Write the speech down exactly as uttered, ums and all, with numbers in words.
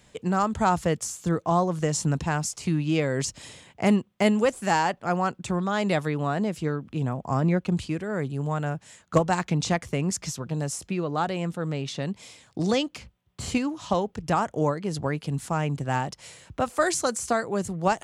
nonprofits through all of this in the past two years. And and with that, I want to remind everyone, if you're, you know, on your computer or you want to go back and check things, because we're going to spew a lot of information, link to hope dot org is where you can find that. But first, let's start with what